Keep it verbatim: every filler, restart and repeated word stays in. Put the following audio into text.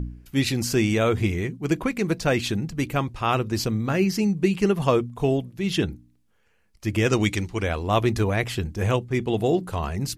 Vision C E O here with a quick invitation to become part of this amazing beacon of hope called Vision. Together we can put our love into action to help people of all kinds